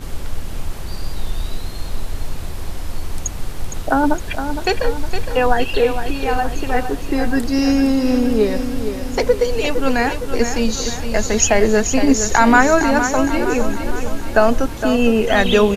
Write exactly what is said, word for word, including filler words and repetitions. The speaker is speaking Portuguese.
Uhum, uhum. Eu achei eu que ela tivesse sido de... Sempre tem livro, né? Esses, essas séries assim, a maioria são de livro. Tanto que é, deu